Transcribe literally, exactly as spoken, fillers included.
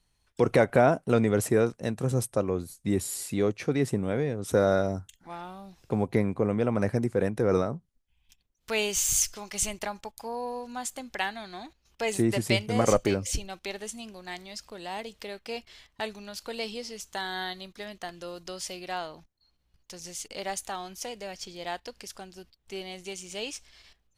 Porque acá la universidad entras hasta los dieciocho, diecinueve, o sea, Wow. como que en Colombia lo manejan diferente, ¿verdad? Pues como que se entra un poco más temprano, ¿no? Pues Sí, sí, sí, es depende de más si te, rápido. si no pierdes ningún año escolar y creo que algunos colegios están implementando doce grado. Entonces era hasta once de bachillerato, que es cuando tienes dieciséis,